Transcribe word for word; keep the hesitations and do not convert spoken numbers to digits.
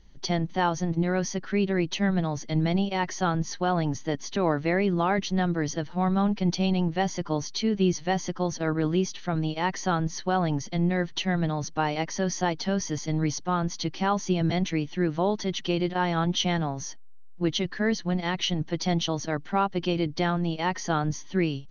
ten thousand neurosecretory terminals and many axon swellings that store very large numbers of hormone-containing vesicles. two These vesicles are released from the axon swellings and nerve terminals by exocytosis in response to calcium entry through voltage-gated ion channels, which occurs when action potentials are propagated down the axons. three